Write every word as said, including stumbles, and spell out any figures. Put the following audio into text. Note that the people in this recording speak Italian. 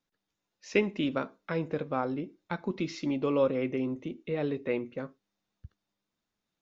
Sentiva, a intervalli, acutissimi dolori ai denti e alle tempia.